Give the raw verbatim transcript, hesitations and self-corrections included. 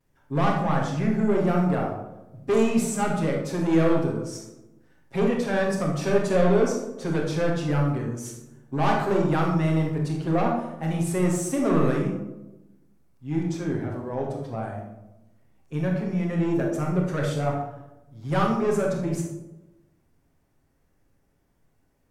Likewise, you who are younger, be subject to the elders. Peter turns from church elders to the church youngers, likely young men in particular, and he says, similarly, you too have a role to play. In a community that's under pressure, youngers are to be